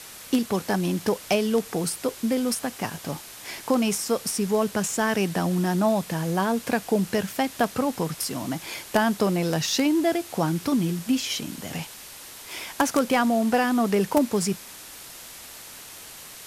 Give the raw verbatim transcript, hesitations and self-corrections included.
Il portamento è l'opposto dello staccato. Con esso si vuol passare da una nota all'altra con perfetta proporzione, tanto nell'ascendere quanto nel discendere. Ascoltiamo un brano del compositore